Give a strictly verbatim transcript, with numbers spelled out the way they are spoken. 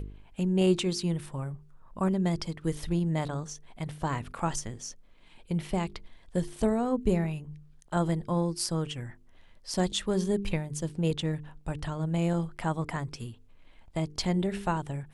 A major's uniform, ornamented with three medals and five crosses. In fact, the thorough bearing of an old soldier. Such was the appearance of Major Bartolomeo Cavalcanti, that tender father